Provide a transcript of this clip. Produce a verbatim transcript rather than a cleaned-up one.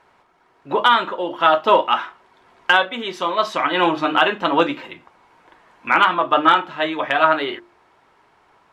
go'aanka uu qaato ah aabihiisoon la socon inuusan arrintan wadi karin macnaha ma bannaan tahay waxyaalahan ay